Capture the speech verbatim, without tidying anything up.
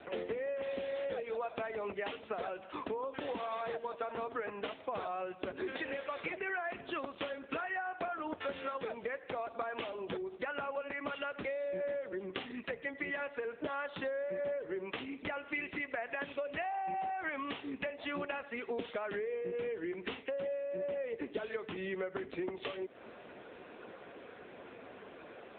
Hey, what a young girl salt. Oh boy, what a no Brenda fault. She never get the right juice, so him fly off a roof and now him get caught by mongoose. Girl, I want him and I care him. Take him for yourself, not share him. Girl feel she bad and go near him. Then she woulda see who career him. Hey, girl, you give him everything, so him